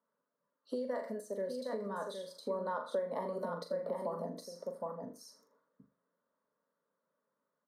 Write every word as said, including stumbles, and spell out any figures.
He that considers he that too much considers too will not bring anything, not bring to, performance. anything to performance.